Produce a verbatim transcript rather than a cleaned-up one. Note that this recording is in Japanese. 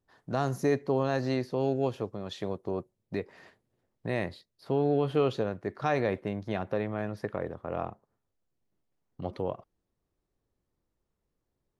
男性と同じ総合職の仕事で、ね、総合商社なんて海外転勤当たり前の世界だから、元は。